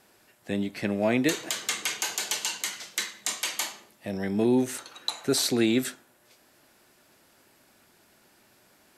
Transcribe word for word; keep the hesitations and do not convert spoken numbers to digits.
Then you can wind it and remove the sleeve.